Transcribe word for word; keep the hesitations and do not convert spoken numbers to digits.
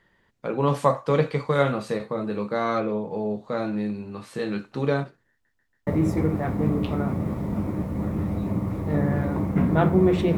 Algunos factores que juegan, no sé, juegan de local o, o juegan en, no sé, en altura. دي السيولو بتاع الجون والقناة. آه، مع بوم ماشي